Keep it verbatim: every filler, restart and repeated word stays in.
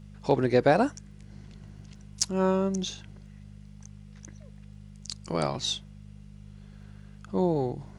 hoping to get better. And what else? Oh,